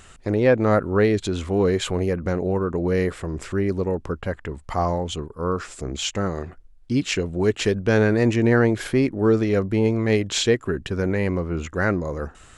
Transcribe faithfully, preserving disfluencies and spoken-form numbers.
and he had not raised his voice when he had been ordered away from three little protective piles of earth and stone, each of which had been an engineering feat worthy of being made sacred to the name of his grandmother.